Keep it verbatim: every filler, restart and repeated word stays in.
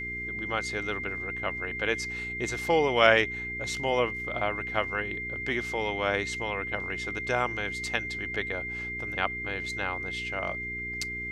we might see a little bit of recovery, but it's it's a fall away, a smaller uh, recovery, a bigger fall away, smaller recovery. So the down moves tend to be bigger than the up moves now on this chart.